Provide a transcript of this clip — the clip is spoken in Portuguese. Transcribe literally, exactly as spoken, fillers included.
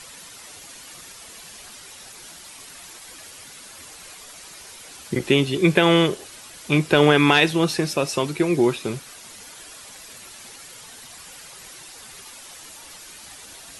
Entendi. Então, então é mais uma sensação do que um gosto, né?